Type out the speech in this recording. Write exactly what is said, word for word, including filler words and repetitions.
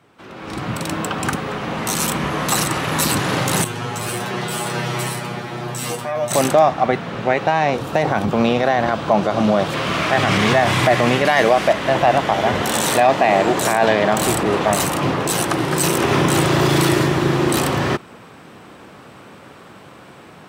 คนก็เอาไปไว้ใต้ใต้ถังตรงนี้ก็ได้นะครับกล่องกระขโมยใต้ถังนี้ได้แปะตรงนี้ก็ได้หรือว่าแปะด้านซ้ายด้านขวานะแล้วแต่ลูกค้าเลยเนาะที่ซื้อไป